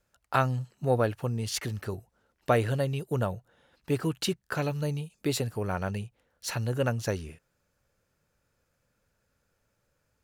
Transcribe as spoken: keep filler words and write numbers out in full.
आं म'बाइल फ'ननि स्क्रिनखौ बायहोनायनि उनाव बेखौ थिक खालामनायनि बेसेनखौ लानानै सान्नो गोनां जायो।